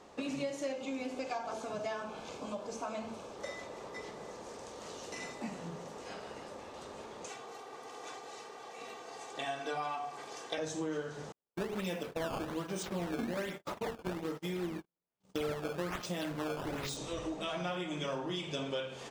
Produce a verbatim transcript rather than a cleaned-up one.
Biblie, Sergiu este gata să vă dea un nou testament. And uh, as we're looking at the passage, we're just going to very quickly review the, the first ten verses. I'm not even going to read them, but